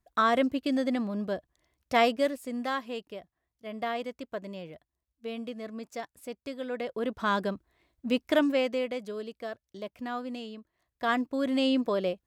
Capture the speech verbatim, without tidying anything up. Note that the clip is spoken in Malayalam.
ആരംഭിക്കുന്നതിന് മുൻപ്, ടൈഗർ സിന്ദ ഹേയ്ക്ക് (രണ്ടായിരത്തിപതിനേഴ്) വേണ്ടി നിർമ്മിച്ച സെറ്റുകളുടെ ഒരു ഭാഗം വിക്രം വേദയുടെ ജോലിക്കാർ ലഖ്നൗവിനെയും കാൺപൂരിനെയും പോലെ